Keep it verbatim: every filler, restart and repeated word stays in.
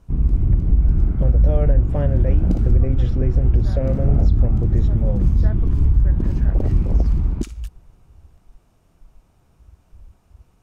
On the third and final day, the villagers listened to sermons from Buddhist monks.